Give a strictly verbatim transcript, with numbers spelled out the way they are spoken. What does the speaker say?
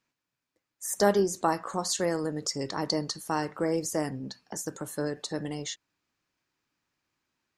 Studies by Crossrail Limited identified Gravesend as the preferred termination.